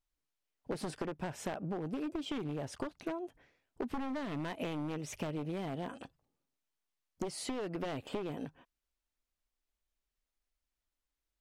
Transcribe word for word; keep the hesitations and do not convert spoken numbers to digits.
och som skulle passa både i det kyliga Skottland och på den varma engelska rivieran. Det sög verkligen.